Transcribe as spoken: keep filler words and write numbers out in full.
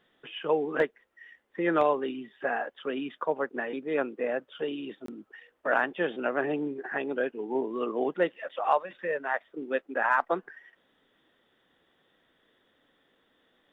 So, like, seeing all these uh, trees covered in ivy and dead trees and branches and everything hanging out over the road, like, it's obviously an accident waiting to happen.